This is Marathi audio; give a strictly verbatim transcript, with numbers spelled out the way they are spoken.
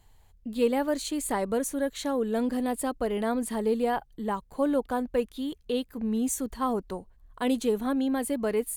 गेल्या वर्षी सायबर सुरक्षा उल्लंघनाचा परिणाम झालेल्या लाखो लोकांपैकी एक मीसुद्धा होतो आणि जेव्हा मी माझे बरेच